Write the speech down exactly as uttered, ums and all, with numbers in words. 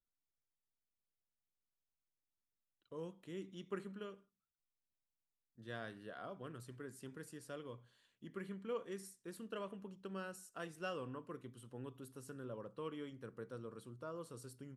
Ok, y por ejemplo, ya, ya, ah, bueno, siempre, siempre sí es algo. Y por ejemplo, es, es un trabajo un poquito más aislado, ¿no? Porque pues supongo tú estás en el laboratorio, interpretas los resultados, haces tu